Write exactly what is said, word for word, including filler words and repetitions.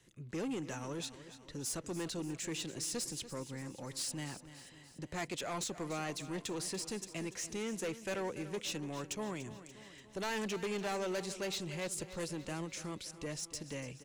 billion dollars to the Supplemental Nutrition Assistance Program, or SNAP. The package also provides rental assistance and extends a federal eviction moratorium. The nine hundred billion dollars legislation heads to President Donald Trump's desk today.